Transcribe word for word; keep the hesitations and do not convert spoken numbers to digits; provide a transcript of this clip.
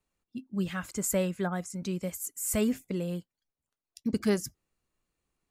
we have to save lives and do this safely, because